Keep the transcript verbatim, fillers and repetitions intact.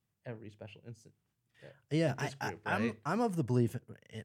every special instant. Yeah, I, group, I, right? I'm I'm of the belief